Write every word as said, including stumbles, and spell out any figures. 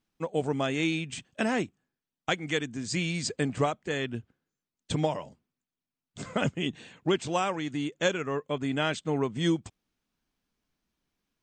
over my age. And, hey, I can get a disease and drop dead tomorrow. I mean, Rich Lowry, the editor of the National Review,